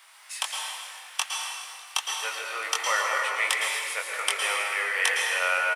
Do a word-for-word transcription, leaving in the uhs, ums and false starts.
It doesn't really require much maintenance except coming down here and uh